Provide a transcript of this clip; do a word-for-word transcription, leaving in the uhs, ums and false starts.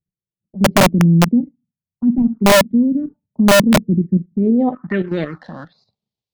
Recentemente ha fatto un tour con un gruppo di sostegno The Workers.